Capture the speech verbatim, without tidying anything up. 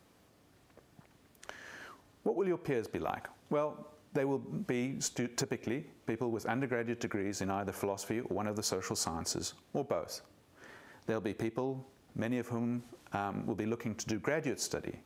What will your peers be like? Well, they will be typically people with undergraduate degrees in either philosophy or one of the social sciences, or both. There'll be people, many of whom um, will be looking to do graduate study